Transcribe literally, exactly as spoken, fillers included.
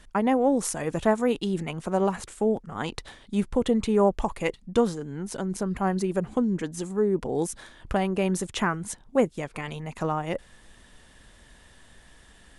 I know also that every evening for the last fortnight you've put into your pocket dozens and sometimes even hundreds of roubles playing games of chance with Yevgeny Nikolaevich.